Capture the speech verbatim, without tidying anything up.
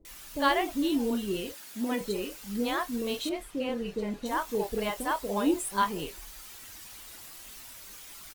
कारण ही मूल्ये म्हणजे ज्ञात मेशे स्क्वेअर रिजनच्या कोपऱ्याचा पॉइंट्स आहेत.